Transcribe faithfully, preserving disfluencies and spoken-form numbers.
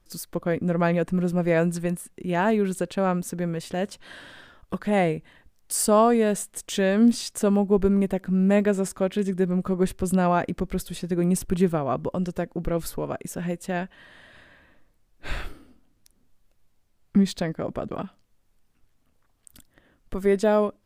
spokojnie, normalnie o tym rozmawiając, więc ja już zaczęłam sobie myśleć, okej, okay, co jest czymś, co mogłoby mnie tak mega zaskoczyć, gdybym kogoś poznała i po prostu się tego nie spodziewała, bo on to tak ubrał w słowa. I słuchajcie, mi szczęka opadła. Powiedział,